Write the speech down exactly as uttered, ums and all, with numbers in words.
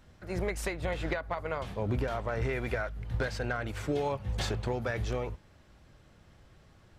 These mixtape joints you got popping off? Oh, we got right here, we got Best of ninety-four. It's a throwback joint.